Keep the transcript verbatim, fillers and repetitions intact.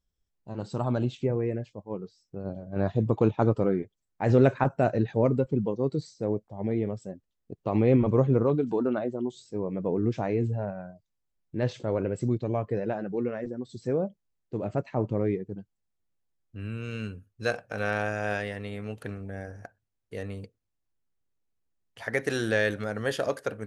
انا الصراحه ماليش فيها وهي ناشفه خالص. آه، انا احب اكل حاجه طريه. عايز اقول لك حتى الحوار ده في البطاطس والطعميه مثلا. الطعميه لما بروح للراجل بقول له انا عايزها نص سوا، ما بقولوش عايزها ناشفه ولا بسيبه يطلعها كده، لا انا بقول له انا عايزها نص سوا، تبقى فاتحه وطريه كده. امم لا انا يعني ممكن، آه، يعني الحاجات ال- المقرمشه اكتر